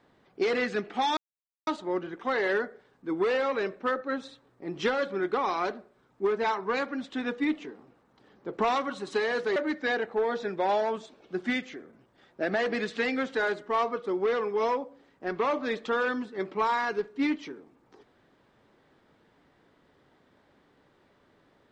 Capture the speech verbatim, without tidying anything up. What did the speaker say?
It is impossible to declare the will and purpose and judgment of God without reference to the future. The prophets, it says, that every threat, of course, involves the future. They may be distinguished as prophets of will and woe, and both of these terms imply the future.